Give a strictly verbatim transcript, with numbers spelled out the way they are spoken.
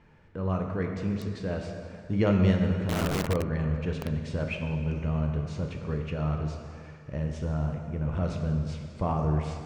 A lot of great team success. The young men that have come out of the program have just been exceptional and moved on and done such a great job as, as uh, you know, husbands, fathers,